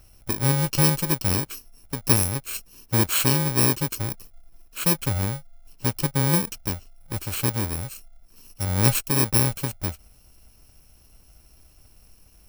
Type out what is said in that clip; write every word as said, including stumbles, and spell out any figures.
But when he came to the gates, the guards, who had seen the road he took, said to him he could not be what he said he was, unless they obeyed his business.